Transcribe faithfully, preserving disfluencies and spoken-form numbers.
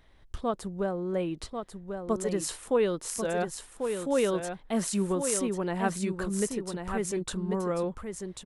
Plot well laid, Plot well but laid. It is foiled, sir. But it is foiled, foiled sir. As you will foiled, see when I have you committed to prison tomorrow.